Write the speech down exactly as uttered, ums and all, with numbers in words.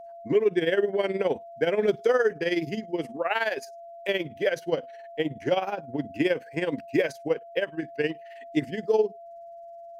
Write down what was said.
Little did everyone know that on the third day he was rise. And guess what? And God would give him, guess what, everything. If you go